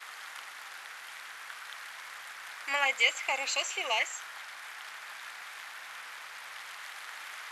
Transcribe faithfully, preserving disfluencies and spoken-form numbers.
Молодец, хорошо слилась.